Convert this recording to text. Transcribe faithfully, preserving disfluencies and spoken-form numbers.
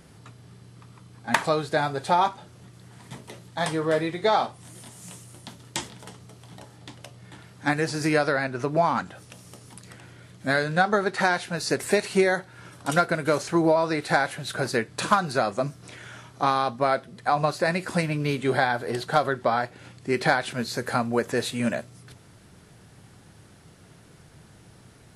and close down the top, and you're ready to go. And this is the other end of the wand. There are a number of attachments that fit here. I'm not going to go through all the attachments because there are tons of them, uh, but almost any cleaning need you have is covered by the attachments that come with this unit.